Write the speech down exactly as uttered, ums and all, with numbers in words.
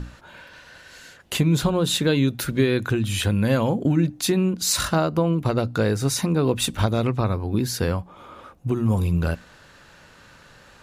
김선호 씨가 유튜브에 글 주셨네요. 울진 사동 바닷가에서 생각 없이 바다를 바라보고 있어요. 물멍인가요?